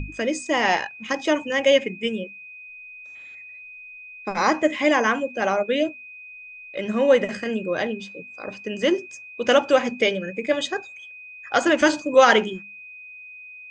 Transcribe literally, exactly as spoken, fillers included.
فلسه محدش يعرف ان انا جايه في الدنيا. فقعدت اتحايل على عمو بتاع العربيه ان هو يدخلني جوه، قال لي مش هينفع. رحت نزلت وطلبت واحد تاني، ما انا كده كده مش هدخل اصلا، ما ينفعش ادخل جوه على رجلي.